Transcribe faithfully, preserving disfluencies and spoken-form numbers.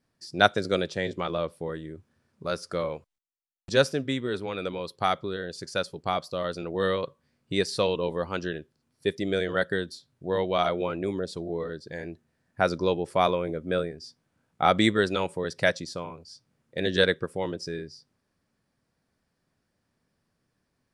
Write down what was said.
Nothing's going to change my love for you. Let's go. Justin Bieber is one of the most popular and successful pop stars in the world. He has sold over one hundred fifty million records worldwide, won numerous awards, and has a global following of millions. Uh, Bieber is known for his catchy songs, energetic performances,